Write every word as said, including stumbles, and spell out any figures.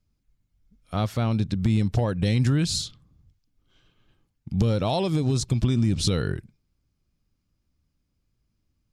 I found it to be in part dangerous, but all of it was completely absurd.